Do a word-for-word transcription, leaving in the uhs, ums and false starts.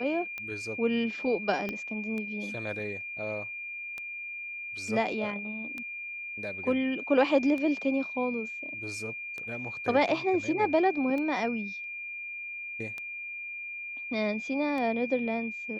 بالظبط. والفوق بقى الاسكندنافيين. الشمالية اه بالظبط. لا يعني لا بجد كل كل واحد ليفل تاني خالص يعني. بالظبط، لا طب مختلفين احنا نسينا تماما. بلد مهمة قوي. ايه؟ احنا نسينا نيذرلاندز